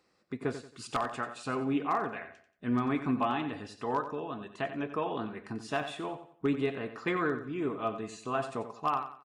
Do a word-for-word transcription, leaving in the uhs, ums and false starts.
because Star Trek, so we are there. And when we combine the historical and the technical and the conceptual, we get a clearer view of the celestial clock